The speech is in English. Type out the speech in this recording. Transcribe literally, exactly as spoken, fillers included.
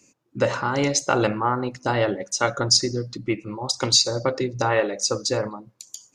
The highest Alemannic dialects are considered to be the most conservative dialects of German.